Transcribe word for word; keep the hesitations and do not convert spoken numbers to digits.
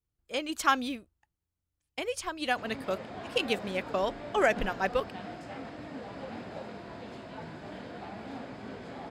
anytime you, anytime you don't want to cook, you can give me a call or open up my book.